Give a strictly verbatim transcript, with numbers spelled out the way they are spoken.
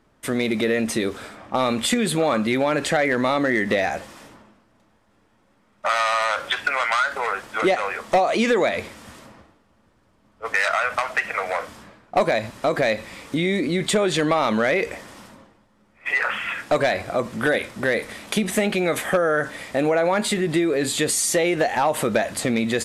for me to get into. Um, choose one. Do you want to try your mom or your dad? Uh, just in my mind, or do I yeah. tell you? Oh, uh, either way. Okay, I, I'm thinking of one. Okay, okay. You you chose your mom, right? Yes. Okay, oh, great, great. Keep thinking of her, and what I want you to do is just say the alphabet to me, just